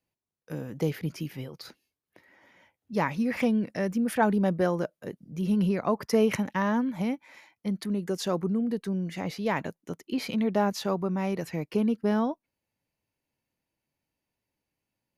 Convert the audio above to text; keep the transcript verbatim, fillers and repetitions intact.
uh, definitief wilt. Ja, hier ging uh, die mevrouw die mij belde, uh, die hing hier ook tegenaan. Hè? En toen ik dat zo benoemde, toen zei ze, ja, dat, dat is inderdaad zo bij mij, dat herken ik wel.